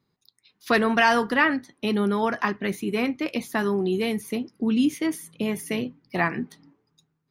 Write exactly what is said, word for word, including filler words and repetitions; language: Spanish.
Fue nombrado Grant en honor al presidente estadounidense Ulysses S. Grant.